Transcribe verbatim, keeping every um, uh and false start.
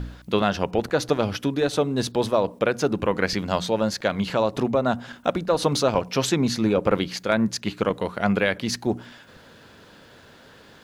Do nášho podcastového štúdia som dnes pozval predsedu Progresívneho Slovenska Michala Trubana a pýtal som sa ho, čo si myslí o prvých stranických krokoch Andreja Kisku.